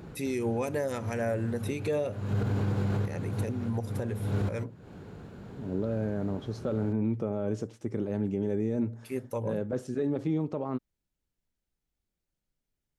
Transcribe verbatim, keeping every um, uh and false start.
تي وانا على النتيجة، يعني كان مختلف، فاهم. والله انا مبسوط فعلا ان انت لسه بتفتكر الايام الجميله دي. اكيد طبعا. آه، بس زي ما في يوم طبعا